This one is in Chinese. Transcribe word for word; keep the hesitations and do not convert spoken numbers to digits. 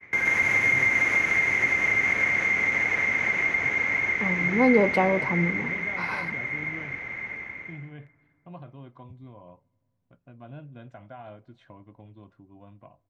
嗯，那你有加入他们吗？是因为因为他们很多的工作，反正人长大了就求一个工作，图个温饱，